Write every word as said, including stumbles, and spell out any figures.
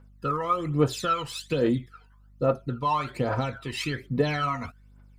The road was so steep that the biker had to shift down.